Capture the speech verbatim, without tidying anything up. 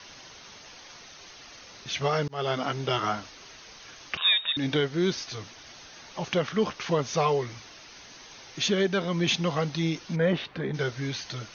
Ich war einmal ein anderer, in der Wüste, auf der Flucht vor Saul. Ich erinnere mich noch an die Nächte in der Wüste.